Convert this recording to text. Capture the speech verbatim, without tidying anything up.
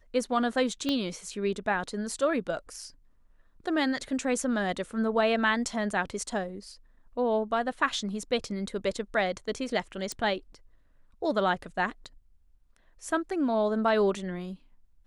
is one of those geniuses you read about in the storybooks. The men that can trace a murder from the way a man turns out his toes, or by the fashion he's bitten into a bit of bread that he's left on his plate, or the like of that. Something more than by ordinary,